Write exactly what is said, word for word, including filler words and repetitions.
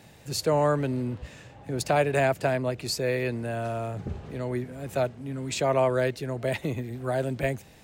The storm, and it was tied at halftime, like you say, and uh, you know we I thought you know we shot all right. You know, Ryland banked